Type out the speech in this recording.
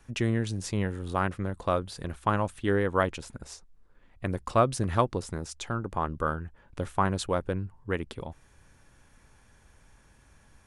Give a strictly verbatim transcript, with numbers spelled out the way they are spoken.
juniors and seniors resigned from their clubs in a final fury of righteousness, and the clubs in helplessness turned upon Byrne their finest weapon, ridicule.